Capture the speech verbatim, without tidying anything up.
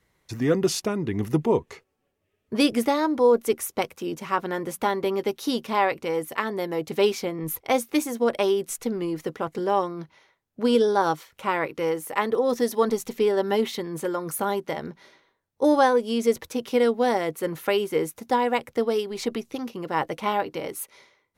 to the understanding of the book? The exam boards expect you to have an understanding of the key characters and their motivations, as this is what aids to move the plot along. We love characters, and authors want us to feel emotions alongside them. Orwell uses particular words and phrases to direct the way we should be thinking about the characters.